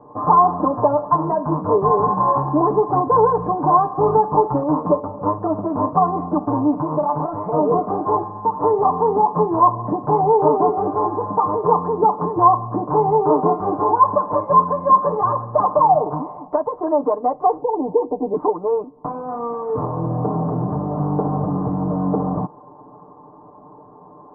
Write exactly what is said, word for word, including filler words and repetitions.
En chantant un naviguer, moi j'attendais un changeant pour raconter. Quand je téléphone, je t'oublie, j'ai de raccrocher. Quand t'es sur Internet, laisse pour les autres téléphoner.